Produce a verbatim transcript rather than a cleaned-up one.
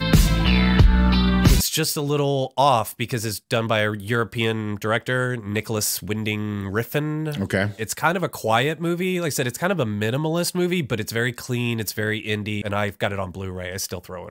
It's just a little off because it's done by a European director, Nicholas Winding Refn. Okay. It's kind of a quiet movie. Like I said, it's kind of a minimalist movie, but it's very clean. It's very indie. And I've got it on Blu-ray. I still throw it